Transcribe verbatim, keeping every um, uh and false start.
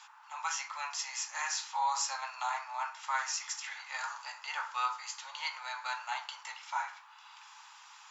Number sequence is S four seven nine one five six three L and date of birth is twenty-eighth November nineteen thirty-five.